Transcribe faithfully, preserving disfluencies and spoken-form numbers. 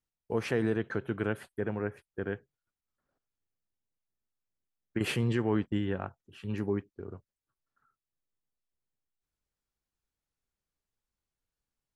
O şeyleri, kötü grafikleri grafikleri. Beşinci boyut iyi ya. Beşinci boyut diyorum.